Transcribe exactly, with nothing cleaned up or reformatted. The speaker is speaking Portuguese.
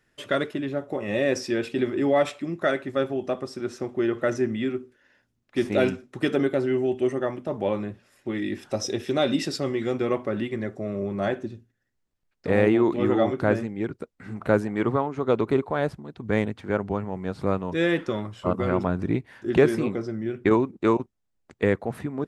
Os caras que ele já conhece, eu acho que ele, eu acho que um cara que vai voltar pra seleção com ele é o Casemiro, porque, tá- Sim. porque também o Casemiro voltou a jogar muita bola, né? Foi, tá, é finalista, se não me engano, da Europa League, né, com o United. Então É, e o, voltou a e jogar o muito bem. Casimiro, tá- o Casimiro é um jogador que ele conhece muito bem, né? Tiveram bons momentos lá no, É, então, lá no jogaram, Real Madrid. ele Que treinou o assim, Casemiro. eu, eu é, confio muito